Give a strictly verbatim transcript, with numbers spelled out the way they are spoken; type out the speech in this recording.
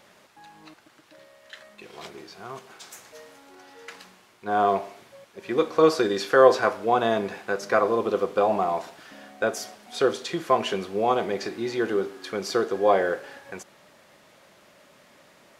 Get one of these out. Now, if you look closely, these ferrules have one end that's got a little bit of a bell mouth. That serves two functions. One, it makes it easier to, to insert the wire. And